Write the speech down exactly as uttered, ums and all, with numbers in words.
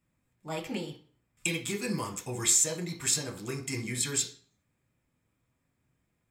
Like me. In a given month, over seventy percent of LinkedIn users